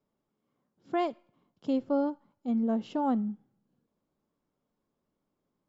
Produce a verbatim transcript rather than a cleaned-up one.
Fred Keifer and Lashawn